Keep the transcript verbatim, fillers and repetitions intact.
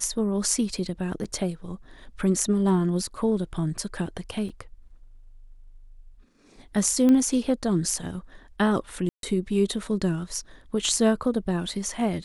guests were all seated about the table, Prince Milan was called upon to cut the cake. As soon as he had done so, out flew two beautiful doves, which circled about his head